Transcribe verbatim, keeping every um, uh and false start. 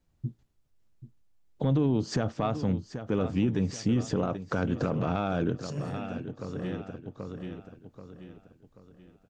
Quando se afastam pela vida em si, sei lá, por causa de trabalho, etcétera, por causa de, por causa de,